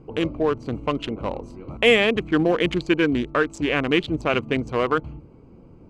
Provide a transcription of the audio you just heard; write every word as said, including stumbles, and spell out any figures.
imports and function calls. And if you're more interested in the artsy animation side of things, however,